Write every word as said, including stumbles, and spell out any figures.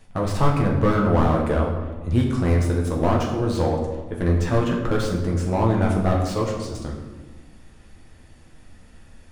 I was talking to Byrne a while ago, and he claims that it's a logical result if an intelligent person thinks long enough about the social system.